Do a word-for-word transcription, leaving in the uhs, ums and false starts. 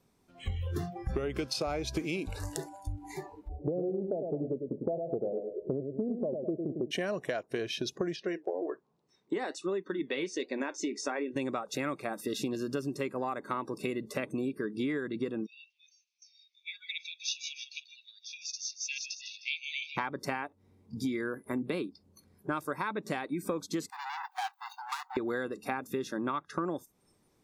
Very good size to eat. Well, we've got pretty good success today. And it seems like fishing for channel catfish is pretty straightforward. Yeah, it's really pretty basic, and that's the exciting thing about channel catfishing is it doesn't take a lot of complicated technique or gear to get involved. Habitat, gear, and bait. Now, for habitat, you folks just be aware that catfish are nocturnal.